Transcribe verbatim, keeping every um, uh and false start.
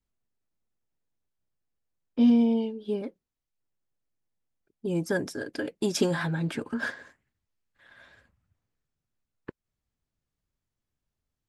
嗯，也也一阵子了，对，疫情还蛮久了。